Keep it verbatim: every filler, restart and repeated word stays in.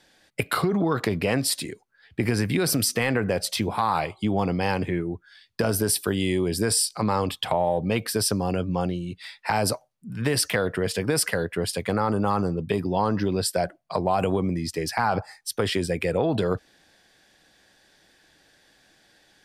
it could work against you. Because if you have some standard that's too high, you want a man who does this for you, is this amount tall, makes this amount of money, has this characteristic, this characteristic, and on and on, and the big laundry list that a lot of women these days have, especially as they get older.